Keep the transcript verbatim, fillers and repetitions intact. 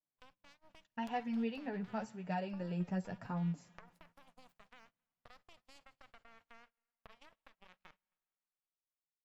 I have been reading the reports regarding the latest accounts.